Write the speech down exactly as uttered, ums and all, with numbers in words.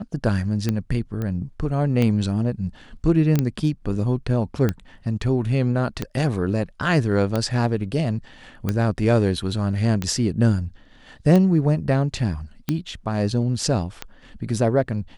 the diamonds in a paper and put our names on it and put it in the keep of the hotel clerk and told him not to ever let either of us have it again without the others was on hand to see it done. Then we went downtown, each by his own self, because I reckon